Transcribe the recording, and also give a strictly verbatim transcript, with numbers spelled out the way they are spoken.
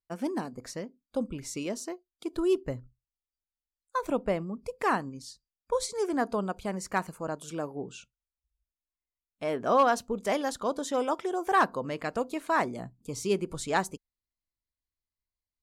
Δεν άντεξε, τον πλησίασε και του είπε «Άνθρωπέ μου, τι κάνεις? Πώς είναι δυνατόν να πιάνεις κάθε φορά τους λαγούς?» «Εδώ Ασπουρτζέλα σκότωσε ολόκληρο δράκο με εκατό κεφάλια και εσύ εντυπωσιάστηκες